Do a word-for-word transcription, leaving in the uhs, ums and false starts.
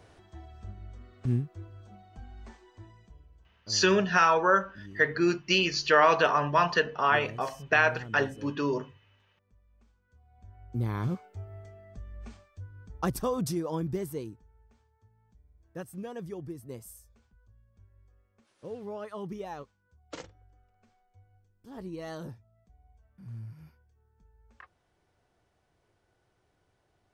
Hmm? Soon, however, her good deeds draw the unwanted eye yes, of Badr al-Budur. Now? I told you I'm busy. That's none of your business. Alright, I'll be out. Bloody hell.